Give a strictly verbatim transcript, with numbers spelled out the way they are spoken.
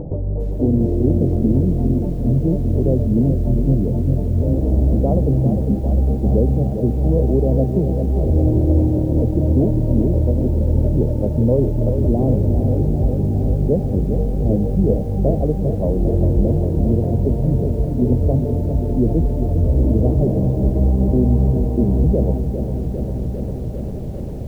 Und so verstehen sie diese oder jene Kultur. Egal ob es Gesellschaft, Kultur oder Natur ist. Es gibt so viel, was sich interessiert, was neu ist, was klar ist. Deswegen teilen hier bei Alles nach Hause Menschen ihre Perspektive, ihre Standpunkt, ihr Wissen, ihre Haltung. Und in dieser Woche